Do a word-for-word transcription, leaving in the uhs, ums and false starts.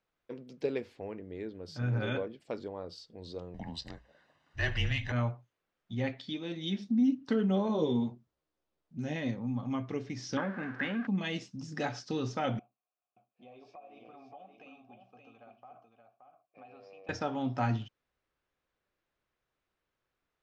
Lembro do telefone mesmo, assim, mas eu Aham. gosto de fazer umas, uns ângulos, né? É bem legal. E aquilo ali me tornou, né, uma, uma profissão com o tempo, mas desgastou, sabe? E aí eu parei por um bom tempo de fotografar, mas eu sinto essa vontade